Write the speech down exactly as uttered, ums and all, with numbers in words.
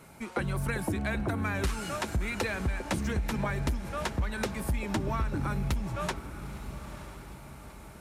And your friends they enter my room. Me there, man, straight to my tooth. When you're looking for me, one and two.